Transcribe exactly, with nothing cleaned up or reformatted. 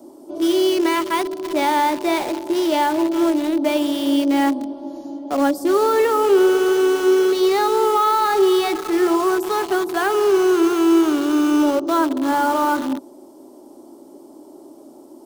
حتى تأتيهم البينة رسول من الله يتلو صحفا مطهرة